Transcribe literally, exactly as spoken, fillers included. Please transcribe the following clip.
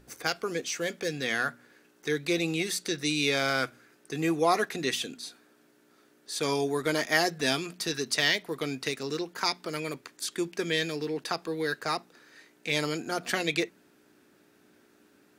peppermint shrimp in there, they're getting used to the uh, the new water conditions. So we're going to add them to the tank. We're going to take a little cup and I'm going to scoop them in, a little Tupperware cup. And I'm not trying to get